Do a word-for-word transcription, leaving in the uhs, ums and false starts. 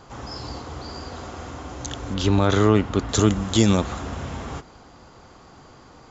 геморрой батрутдинов